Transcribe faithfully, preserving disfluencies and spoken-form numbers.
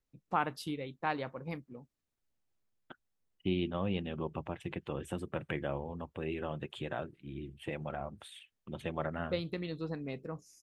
Parche ir a Italia, por ejemplo. Sí, ¿no? Y en Europa parece que todo está súper pegado, uno puede ir a donde quiera y se demora, pues, no se demora nada. Veinte minutos en metro.